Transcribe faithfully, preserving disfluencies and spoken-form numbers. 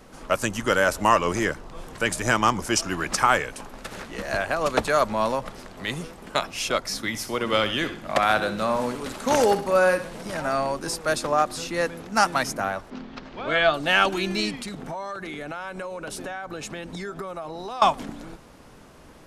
I think you gotta ask Marlowe here. Thanks to him, I'm officially retired. Yeah, hell of a job, Marlowe. Me? Oh, shucks, Sweets. What about you? Oh, I don't know. It was cool, but, you know, this special ops shit, not my style. Well, now we need to party, and I know an establishment you're gonna love.